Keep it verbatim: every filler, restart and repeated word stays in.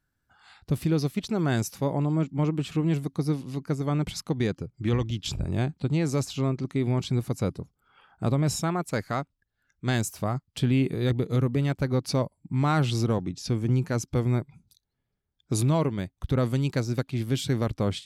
To filozoficzne męstwo, ono może być również wykazywane przez kobiety, biologiczne, nie? To nie jest zastrzeżone tylko i wyłącznie do facetów. Natomiast sama cecha męstwa, czyli jakby robienia tego, co masz zrobić, co wynika z pewnej, z normy, która wynika z jakiejś wyższej wartości,